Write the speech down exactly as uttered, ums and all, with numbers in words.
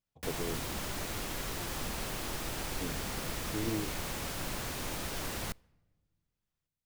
거든. 음. 음.